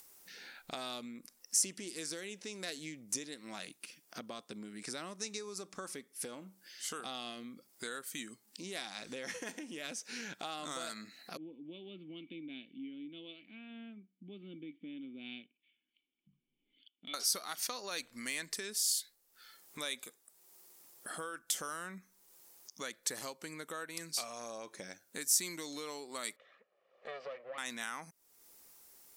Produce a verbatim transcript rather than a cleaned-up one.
Um, C P, is there anything that you didn't like about the movie? Because I don't think it was a perfect film. Sure. Um, there are a few. Yeah, there. yes. Um, um, but, what, what was one thing that you know? You know what? I wasn't a big fan of that. Uh, so I felt like Mantis, like her turn, like to helping the Guardians. Oh, okay. It seemed a little like it was like, why now?